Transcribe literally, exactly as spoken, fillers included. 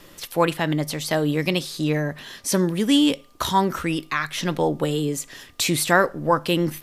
forty-five minutes or so, you're going to hear some really concrete, actionable ways to start working